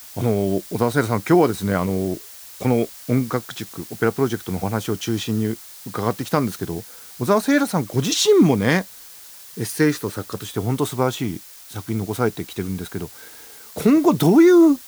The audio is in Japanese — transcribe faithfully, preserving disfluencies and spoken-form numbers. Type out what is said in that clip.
あの小澤聖羅さん、今日はですね、あのこの音楽塾オペラプロジェクトのお話を中心に伺ってきたんですけど、小澤聖羅さんご自身もね、エッセイスト作家として本当素晴らしい作品残されてきてるんですけど、今後どういう